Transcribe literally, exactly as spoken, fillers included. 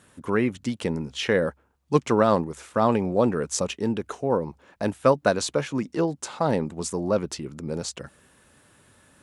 grave deacon in the chair, looked around with frowning wonder at such indecorum, and felt that especially ill-timed was the levity of the minister.